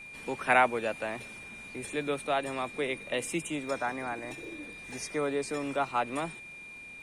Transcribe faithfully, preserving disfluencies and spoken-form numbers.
वो ख़राब हो जाता है। इसलिए दोस्तों आज हम आपको एक ऐसी चीज़ बताने वाले हैं जिसकी वजह से उनका हाजमा